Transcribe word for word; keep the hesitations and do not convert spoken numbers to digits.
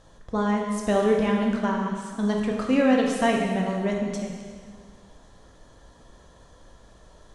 Blythe spelled her down in class and left her clear out of sight in metal arithmetic.